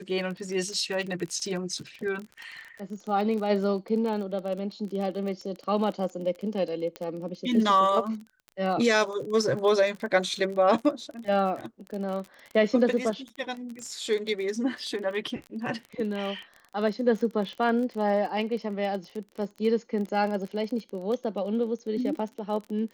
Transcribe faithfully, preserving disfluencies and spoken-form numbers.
gehen und für sie ist es schwierig, eine Beziehung zu führen. Es ist vor allen Dingen bei so Kindern oder bei Menschen, die halt irgendwelche Traumata in der Kindheit erlebt haben. Habe ich das richtig Genau. gesagt? Ja, Ja, wo wo es wo es einfach ganz schlimm war wahrscheinlich, ja, ja. genau. Ja, ich Und finde das für die super Sprecherin ist es schön gewesen, schönere Kindheit. Genau. Aber ich finde das super spannend, weil eigentlich haben wir, also ich würde fast jedes Kind sagen, also vielleicht nicht bewusst, aber unbewusst würde ich ja Mhm. fast behaupten,